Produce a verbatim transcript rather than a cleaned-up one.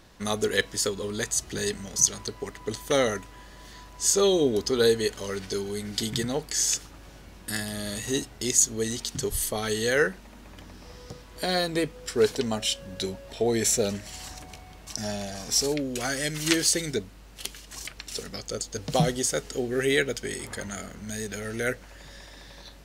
another episode of Let's Play Monster Hunter Portable Third. So today we are doing Giginox. Uh, he is weak to fire and he pretty much do poison. Uh, so I am using the sorry about that the buggy set over here that we kinda made earlier.